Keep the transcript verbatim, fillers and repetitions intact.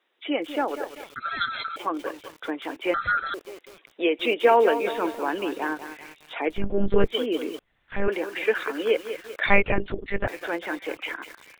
见效的况的专项监督，也聚焦了预算管理啊、财经工作纪律，还有两市行业开展组织的专项检查，